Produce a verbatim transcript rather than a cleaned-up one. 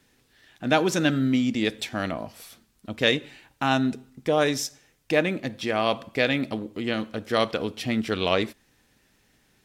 And that was an immediate turn off. Okay. And guys, getting a job, getting a, you know, a job that will change your life,